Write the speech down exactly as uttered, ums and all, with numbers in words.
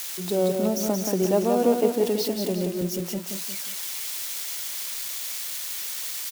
Il giorno, stanza di lavoro e per ricevere le visite.